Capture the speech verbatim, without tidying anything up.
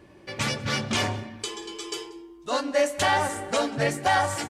¿Dónde estás? ¿Dónde estás?